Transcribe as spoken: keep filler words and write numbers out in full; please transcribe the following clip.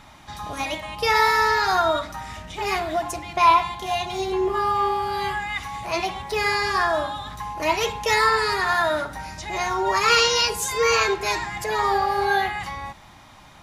Let it go. Can't hold it back anymore. Let it go. Let it go. Turn away and slam the door.